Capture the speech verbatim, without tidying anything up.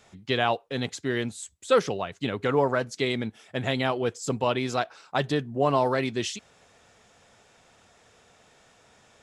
get out and experience social life, you know, go to a Reds game and, and hang out with some buddies. I, I did one already this year.